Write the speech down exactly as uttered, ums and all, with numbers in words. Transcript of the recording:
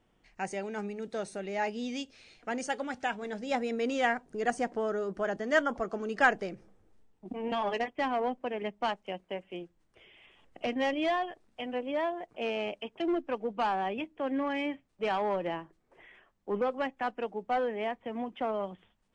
hace algunos minutos Soledad Guidi. Vanessa, ¿cómo estás? Buenos días, bienvenida. Gracias por, por atendernos, por comunicarte. No, gracias a vos por el espacio, Steffi. En realidad, en realidad eh, estoy muy preocupada y esto no es de ahora. UDOCBA está preocupado desde hace muchos